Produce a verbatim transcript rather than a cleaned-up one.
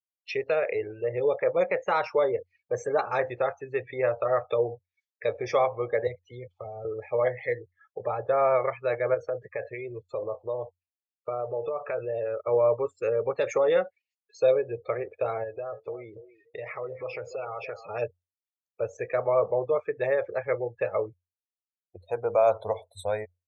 شتا اللي هو كان كانت ساقعة شوية، بس لأ عادي تعرف تنزل فيها، تعرف تعوم، كان في شعاب مرجانية كتير فالحوار حلو. وبعدها رحنا جبل سانت كاترين واتسلقناه. فالموضوع كان هو بص متعب شوية بسبب إن الطريق بتاع ده طويل، يعني حوالي اتناشر ساعة عشر ساعات، بس كان موضوع في النهاية في الآخر ممتع أوي. بتحب بقى تروح تصيف